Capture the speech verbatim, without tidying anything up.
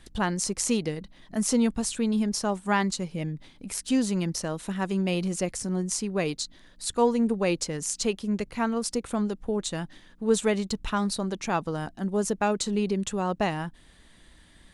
plan succeeded, and Signor Pastrini himself ran to him, excusing himself for having made His Excellency wait, scolding the waiters, taking the candlestick from the porter, who was ready to pounce on the traveller, and was about to lead him to Albert.